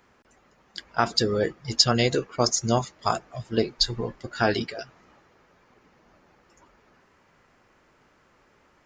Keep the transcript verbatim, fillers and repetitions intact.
Afterward, the tornado crossed the north part of Lake Tohopekaliga.